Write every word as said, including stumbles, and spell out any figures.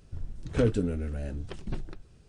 Curtain yn yr en.